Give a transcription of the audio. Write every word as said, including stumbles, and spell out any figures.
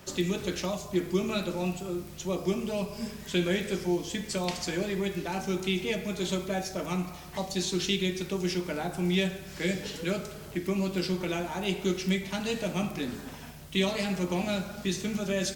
Die Mutter geschafft, wir Burmen, da waren zwei Burmen da, so im Alter von siebzehn, achtzehn Jahren, die wollten da voll gehen. Die Mutter sagt, bleibt daran, habt ihr es so schön gekriegt, da habe ich Schokolade von mir. Gell? Ja, die Burmen hat der Schokolade auch recht gut geschmeckt, haben nicht daheim geblieben. Die Jahre haben vergangen bis fünfunddreißig.